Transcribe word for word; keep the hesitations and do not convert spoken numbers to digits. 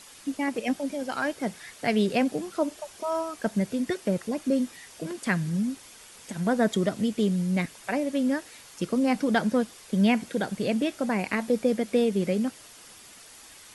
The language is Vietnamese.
Thực ra thì em không theo dõi thật, tại vì em cũng không không có cập nhật tin tức về Blackpink, cũng chẳng chẳng bao giờ chủ động đi tìm nhạc Blackpink nữa, chỉ có nghe thụ động thôi. Thì nghe thụ động thì em biết có bài a pê tê pê tê gì đấy nó